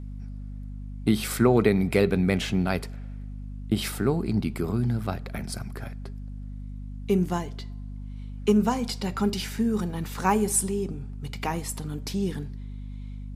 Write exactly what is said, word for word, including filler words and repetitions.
Ich floh den gelben Menschenneid. Ich floh in die grüne Waldeinsamkeit. Im Wald. Im Wald, da konnt ich führen ein freies Leben mit Geistern und Tieren.